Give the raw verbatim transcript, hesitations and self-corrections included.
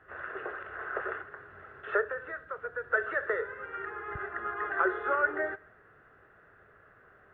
setecientos setenta y siete. Al Sony.